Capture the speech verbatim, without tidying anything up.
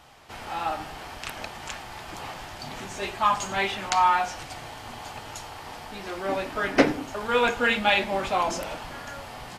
Um, you can see conformation-wise, he's a really pretty, a really pretty made horse also.